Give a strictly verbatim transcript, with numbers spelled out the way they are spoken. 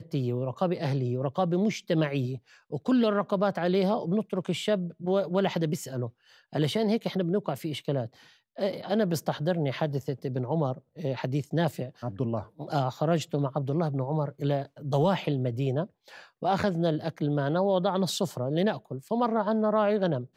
ورقابة أهلية ورقابة مجتمعية وكل الرقابات عليها، وبنترك الشاب ولا حدا بيسأله. علشان هيك احنا بنوقع في إشكالات. أنا بيستحضرني حادثة ابن عمر، حديث نافع عبد الله. آه خرجت مع عبد الله بن عمر إلى ضواحي المدينة وأخذنا الأكل معنا ووضعنا السفرة لنأكل، فمر عنا راعي غنم